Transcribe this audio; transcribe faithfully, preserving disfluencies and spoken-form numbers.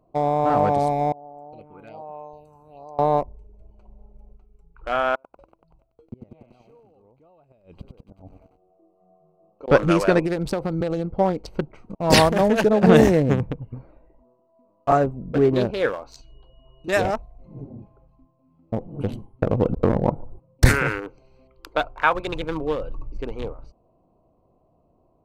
Wow, I just teleported out. Uh, Go but on, he's going to give himself a million points for... Oh, no one's going to win. I win. Can you hear us? Yeah. yeah. Oh, just teleported the wrong one. But how are we going to give him a word? He's going to hear us.